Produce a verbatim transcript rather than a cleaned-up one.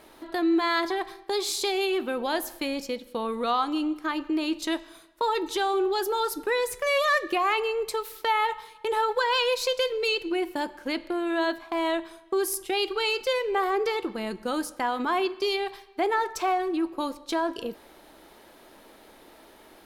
The matter, the shaver was fitted for wronging kind nature, for Joan was most briskly a-ganging to fare. In her way she did meet with a clipper of hair, who straightway demanded, "Where goest thou, my dear?" "Then I'll tell you," quoth Jug, "if